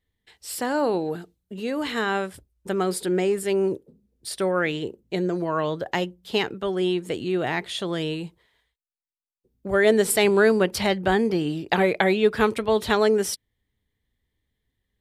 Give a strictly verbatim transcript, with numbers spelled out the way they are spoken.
So, you have the most amazing story in the world. I can't believe that you actually were in the same room with Ted Bundy. Are are you comfortable telling this